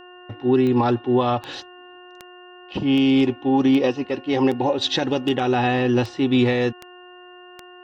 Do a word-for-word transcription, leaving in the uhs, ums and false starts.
पूरी, मालपुआ, खीर, पूरी, ऐसे करके हमने बहुत, शरबत भी डाला है, लस्सी भी है।